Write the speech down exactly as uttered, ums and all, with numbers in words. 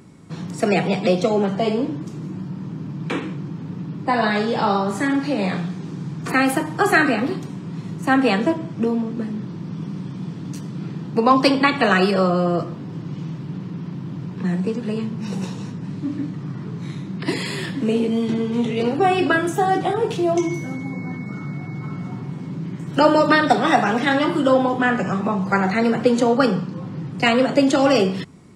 sầm đẹp nhẹ để trô mà tính ta lấy ở sang thèm sai sắp ơ sang thèm đấy sang thèm rất đô một bàn một bông tinh đách ta lấy ở mà tiếp tục lên mình riêng vay bàn sơ áo khiêu đô một ban tổng nó là bán khang nhóm cứ đô một ban tổng nó bỏng còn là thay như bạn tinh trô mình chàng như bạn tinh trô này